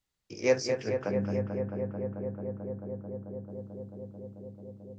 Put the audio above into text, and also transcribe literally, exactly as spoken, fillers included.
Air से trade करना है।